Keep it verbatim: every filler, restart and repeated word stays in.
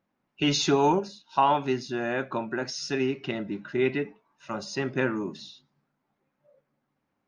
He shows how visual complexity can be created from simple rules.